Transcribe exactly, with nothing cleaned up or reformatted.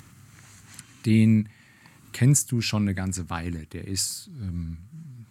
den kennst du schon eine ganze Weile. Der ist ähm,